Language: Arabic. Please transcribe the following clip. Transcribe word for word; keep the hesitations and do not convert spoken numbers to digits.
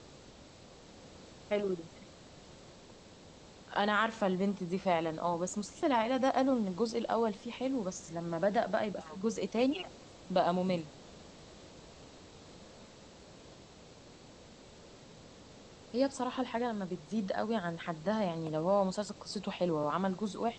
حلو ده. انا عارفه البنت دي فعلا، اه، بس مسلسل العائله ده قالوا ان الجزء الاول فيه حلو، بس لما بدأ بقى يبقى فيه جزء تاني بقى ممل. هي بصراحه الحاجه لما بتزيد قوي عن حدها، يعني لو هو مسلسل قصته حلوه وعمل جزء واحد